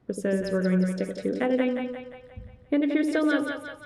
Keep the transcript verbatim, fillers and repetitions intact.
It says we're going to stick to editing. And if you're still not